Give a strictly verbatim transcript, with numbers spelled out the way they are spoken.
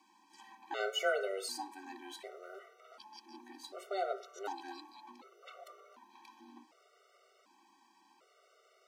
I'm sure there's something they just can't remember. Okay, so what if we have a...